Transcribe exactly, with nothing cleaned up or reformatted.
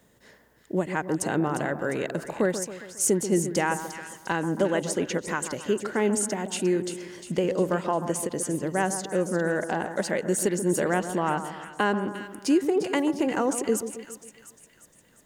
what happened to Ahmaud Arbery. Of course, since his death, um, the legislature passed a hate crime statute. They overhauled the citizen's arrest over, uh, or sorry, the citizen's arrest law. Um, do you think anything else is